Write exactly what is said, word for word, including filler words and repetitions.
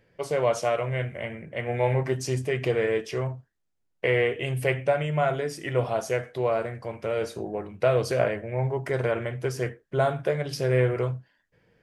Se basaron en, en, en un hongo que existe y que de hecho eh, infecta animales y los hace actuar en contra de su voluntad. O sea, es un hongo que realmente se planta en el cerebro